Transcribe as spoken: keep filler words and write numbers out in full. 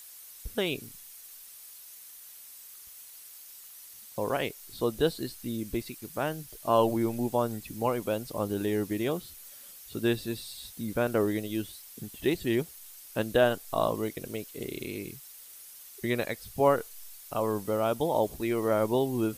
plane. Alright, so this is the basic event. Uh, we will move on into more events on the later videos. So this is the event that we're going to use in today's video, and then uh, we're going to make a we're going to export our variable, our player variable, with